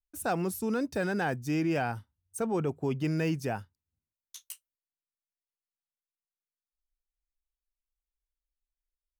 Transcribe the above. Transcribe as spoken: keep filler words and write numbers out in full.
Ta samu sunanta na Najeriya saboda kogin Niger.